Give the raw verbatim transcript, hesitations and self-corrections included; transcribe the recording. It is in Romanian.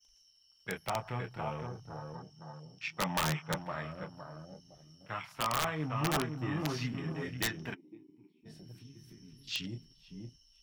pe tatăl tău și pe maică maică, ca să ai multe zile de trăit, să fii fericit